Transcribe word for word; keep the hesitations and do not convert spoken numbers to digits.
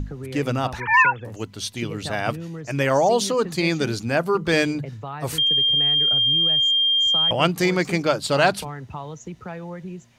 given up half of what the Steelers have, and they are also a team that has never been advisor to the commander of U S one team that can go. So that's foreign policy priorities